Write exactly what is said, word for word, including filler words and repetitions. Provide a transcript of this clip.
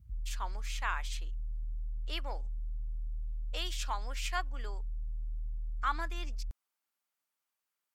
সমস্যা আসে এবং এই সমস্যাগুলো আমাদের